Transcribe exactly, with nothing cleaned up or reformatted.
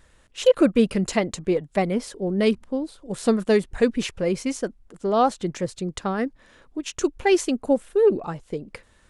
She could be content to be at Venice or Naples or some of those popish places at the last interesting time, which took place in Corfu, I think.